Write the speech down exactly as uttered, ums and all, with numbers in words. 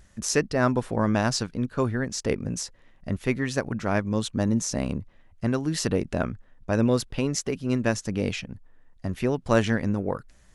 I'd sit down before a mass of incoherent statements and figures that would drive most men insane and elucidate them by the most painstaking investigation, and feel a pleasure in the work.